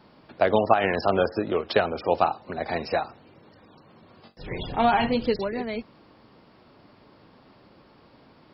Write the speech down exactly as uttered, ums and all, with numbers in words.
白宫发言人桑德斯有这样的说法，我们来看一下。我认为。